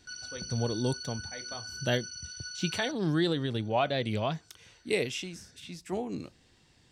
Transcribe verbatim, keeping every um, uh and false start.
week than what it looked on paper. They, she came really, really wide, A D I. Yeah, she's she's drawn